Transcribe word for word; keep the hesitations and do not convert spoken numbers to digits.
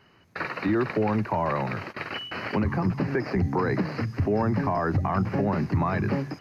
Dear foreign car owner, when it comes to fixing brakes, foreign cars aren't foreign to Midas.